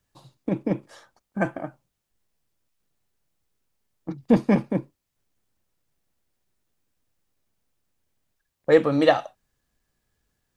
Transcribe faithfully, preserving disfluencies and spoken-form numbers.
Oye, pues mira,